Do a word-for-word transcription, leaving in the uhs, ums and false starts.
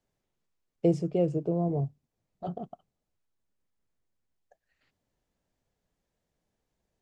Eso que hace tu mamá.